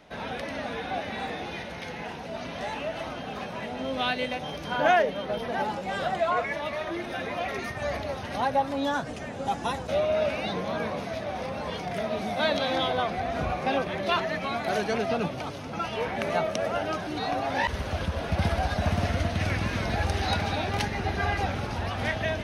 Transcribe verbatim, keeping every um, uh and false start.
चलो चलो चलो